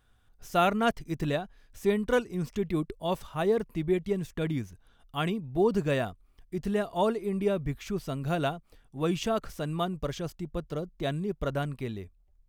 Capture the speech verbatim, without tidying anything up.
सारनाथ इथल्या central institute of higher Tibetan studies आणि बोध गया इथल्या ऑल इंडिया भिक्षू संघाला वैशाख सन्मान प्रशस्तीपत्र त्यांनी प्रदान केले.